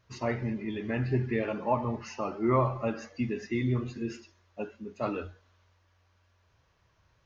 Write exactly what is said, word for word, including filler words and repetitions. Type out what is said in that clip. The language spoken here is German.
bezeichnen Elemente, deren Ordnungszahl höher als die des Heliums ist, als Metalle.